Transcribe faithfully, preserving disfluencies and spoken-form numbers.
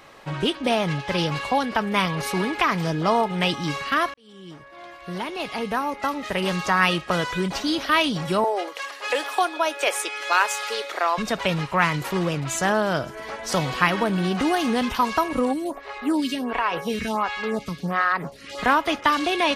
บิ๊กเบนเตรียมโค่นตำแหน่งศูนย์การเงินโลกในอีกห้าปีและเน็ตไอดอลต้องเตรียมใจเปิดพื้นที่ให้โยดหรือคนวัยเจ็ดสิบ plus ที่พร้อมจะเป็นแกรนด์ฟลูเอนเซอร์ส่งท้ายวันนี้ด้วยเงินทองต้องรู้อยู่อย่างไรให้รอดเมื่อตกงานรอติดตามได้ใน